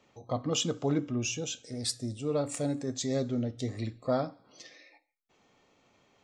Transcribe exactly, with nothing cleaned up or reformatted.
Ο καπνός είναι πολύ πλούσιος, στη τζούρα φαίνεται έτσι έντονα και γλυκά.